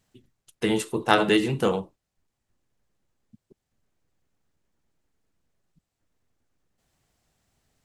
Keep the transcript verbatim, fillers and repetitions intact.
Tenho escutado desde então.